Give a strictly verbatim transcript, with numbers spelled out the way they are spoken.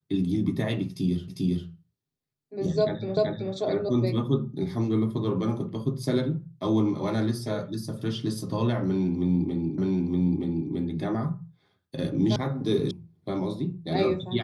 الجيل بتاعي بكتير، كتير. يعني بالضبط، ما أنا ما شاء أنا الله كنت تبارك. باخد الحمد لله بفضل ربنا كنت باخد salary أول ما وأنا لسه لسه فريش لسه طالع من من من من من من من الجامعة. آه، مش حد. فاهم قصدي؟ يعني أنا أيوه في فاهمة.